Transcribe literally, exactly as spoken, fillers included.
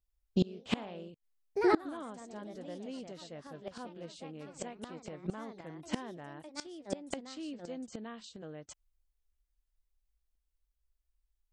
U K. Last, under the leadership of publishing executive Malcolm Turner, achieved international attention.